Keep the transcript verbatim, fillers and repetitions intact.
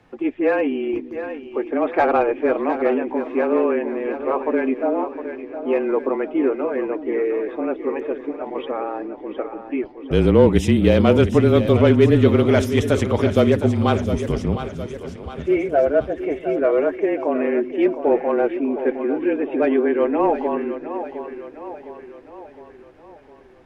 Noticia y pues tenemos que agradecer, ¿no?, que hayan confiado en el trabajo realizado y en lo prometido, ¿no?, en lo que son las promesas que vamos a intentar cumplir. Desde luego que sí, y además después de tantos vaivenes yo creo que las fiestas se cogen todavía con más gustos, ¿no? Sí, la verdad es que sí, la verdad es que con el tiempo, con las incertidumbres de si va a llover o no, con